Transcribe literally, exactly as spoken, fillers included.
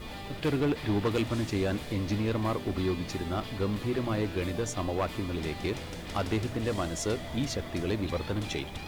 കമ്പ്യൂട്ടറുകൾ രൂപകൽപ്പന ചെയ്യാൻ എഞ്ചിനീയർമാർ ഉപയോഗിച്ചിരുന്ന ഗംഭീരമായ ഗണിത സമവാക്യങ്ങളിലേക്ക് അദ്ദേഹത്തിന്റെ മനസ്സ് ഈ ശക്തികളെ വിവർത്തനം ചെയ്തു.